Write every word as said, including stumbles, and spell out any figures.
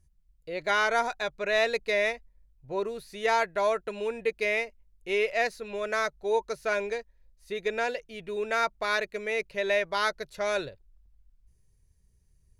एगारह अप्रैलकेँ, Borussia डॉर्टमुण्डकेँ as मोनाकोक सङ्ग signal Iduna पार्कमे खेलयबाक छल।